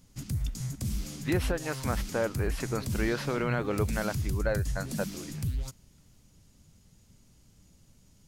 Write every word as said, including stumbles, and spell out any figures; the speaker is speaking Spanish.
Diez años más tarde se construyó sobre una columna la figura de San Saturio.